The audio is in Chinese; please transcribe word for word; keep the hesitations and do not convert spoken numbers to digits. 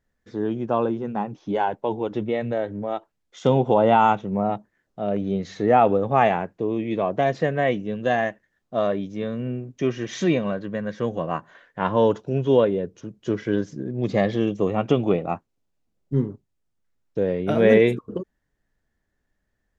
是遇到了一些难题呀，包括这边的什么生活呀、什么呃饮食呀、文化呀都遇到，但现在已经在呃已经就是适应了这边的生活吧，然后工作也就就是目前是走向正轨了。嗯，对，因呃，那为